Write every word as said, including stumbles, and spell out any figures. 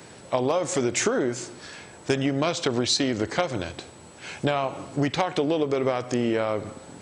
a love for the truth, then you must have received the covenant. Now, we talked a little bit about the uh,